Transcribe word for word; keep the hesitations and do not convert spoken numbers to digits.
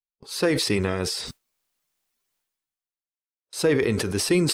Save scene as. Save it into the scene